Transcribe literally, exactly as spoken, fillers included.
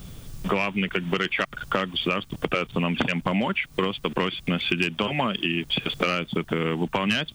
главный как бы рычаг, как государство пытается нам всем помочь, просто просит нас сидеть дома, и все стараются это выполнять.